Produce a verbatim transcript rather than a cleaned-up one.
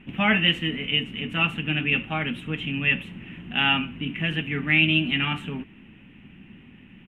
Part of this is it's, it's also going to be a part of switching whips um, because of your reining and also